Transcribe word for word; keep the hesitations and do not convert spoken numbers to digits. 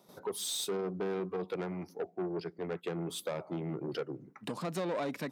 jako byl, byl trnem v oku, řekněme, těm státním úřadům. Dochádzalo aj k